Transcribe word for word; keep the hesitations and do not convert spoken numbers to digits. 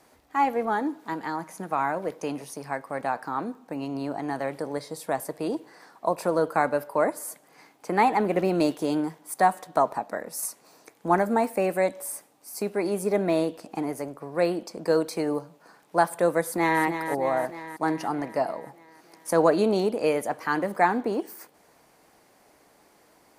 Hi everyone, I'm Alex Navarro with Dangerously Hardcore dot com, bringing you another delicious recipe, ultra low carb of course. Tonight I'm going to be making stuffed bell peppers. One of my favorites, super easy to make, and is a great go-to leftover snack, snack or snack, lunch on the go. So what you need is a pound of ground beef,